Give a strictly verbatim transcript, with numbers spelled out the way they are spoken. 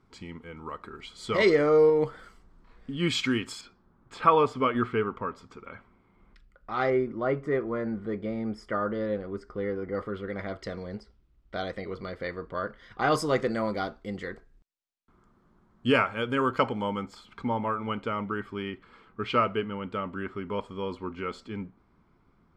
team in Rutgers. So, hey-o. You Streets, tell us about your favorite parts of today. I liked it when the game started and it was clear the Gophers were going to have ten wins. That, I think, was my favorite part. I also like that no one got injured. Yeah, and there were a couple moments. Kamal Martin went down briefly. Rashad Bateman went down briefly. Both of those were just in